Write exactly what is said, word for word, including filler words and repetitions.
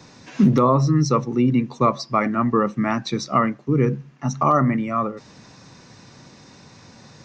Dozens of leading clubs by number of matches are included, as are many others.